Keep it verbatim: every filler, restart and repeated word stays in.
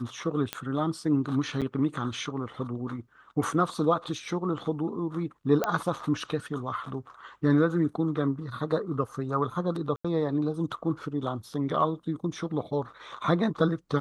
الشغل الفريلانسنج مش هيغنيك عن الشغل الحضوري، وفي نفس الوقت الشغل الحضوري للأسف مش كافي لوحده، يعني لازم يكون جنبيه حاجة إضافية، والحاجة الإضافية يعني لازم تكون فريلانسنج أو يكون شغل حر، حاجة أنت اللي